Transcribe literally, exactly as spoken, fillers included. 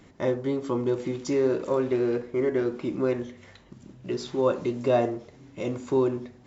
I bring from the future all the you know the equipment the sword the gun handphone